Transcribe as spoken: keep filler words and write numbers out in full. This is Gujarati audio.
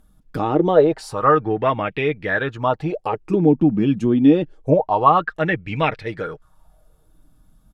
કારમાં એક સરળ ગોબા માટે ગેરેજમાંથી આટલું મોટું બિલ જોઈને હું અવાક અને બીમાર થઈ ગયો.